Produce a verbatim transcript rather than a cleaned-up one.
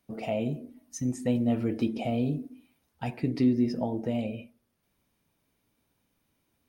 okay, since they never decay, I could do this all day.